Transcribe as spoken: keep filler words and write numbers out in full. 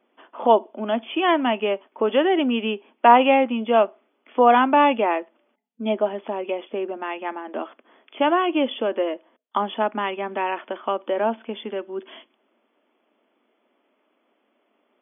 خب اونا چی هن مگه؟ کجا داری میری؟ برگرد اینجا، فوراً برگرد. نگاه سرگشته‌ای به مریم انداخت. چه مرگش شده؟ آن شب مریم در رخت خواب دراز کشیده بود